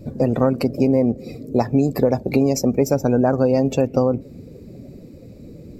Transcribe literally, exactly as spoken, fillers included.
el rol que tienen las micro, las pequeñas empresas a lo largo y ancho de todo el